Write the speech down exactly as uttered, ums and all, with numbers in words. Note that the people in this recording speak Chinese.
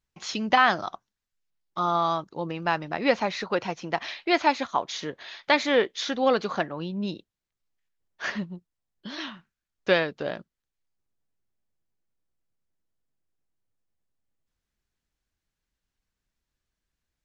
清淡了。啊，我明白明白，粤菜是会太清淡，粤菜是好吃，但是吃多了就很容易腻。对对，